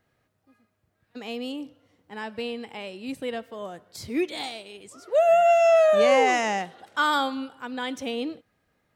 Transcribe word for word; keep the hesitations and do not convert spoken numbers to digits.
I'm Amy, and I've been a youth leader for two days. Woo! Yeah. Um, I'm nineteen.